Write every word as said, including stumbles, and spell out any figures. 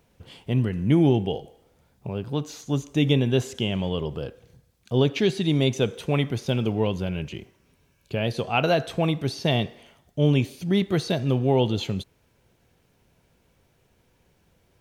And renewable. Like, let's let's dig into this scam a little bit. Electricity makes up twenty percent of the world's energy. Okay, so out of that twenty percent, only three percent in the world is from